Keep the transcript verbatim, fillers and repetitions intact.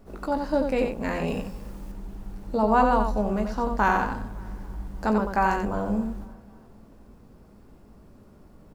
ก็เธอเก่งไงเราว่าเราคงไม่เข้าตากรรมการมั้ง